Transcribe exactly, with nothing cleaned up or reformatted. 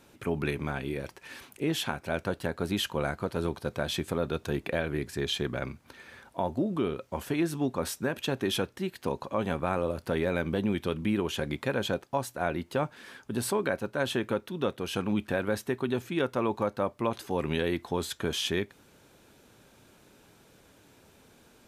problémáiért, és hátráltatják az iskolákat az oktatási feladataik elvégzésében. A Google, a Facebook, a Snapchat és a TikTok anyavállalatai ellen benyújtott bírósági kereset azt állítja, hogy a szolgáltatásaikat tudatosan úgy tervezték, hogy a fiatalokat a platformjaikhoz kössék,